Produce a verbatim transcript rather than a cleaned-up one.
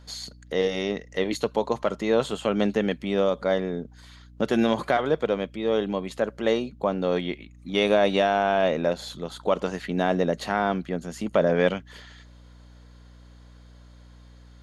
Eh, he visto pocos partidos, usualmente me pido acá el... No tenemos cable, pero me pido el Movistar Play cuando lle- llega ya los, los cuartos de final de la Champions, así, para ver